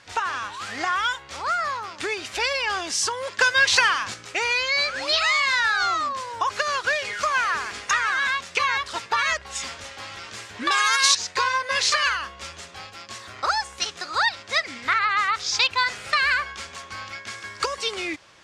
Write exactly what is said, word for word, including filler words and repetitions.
par là, oh. Puis fait un son comme un chat. Et miaou! Encore une fois, à quatre pattes, marche comme un chat. Oh, c'est drôle de marcher comme ça. Continue.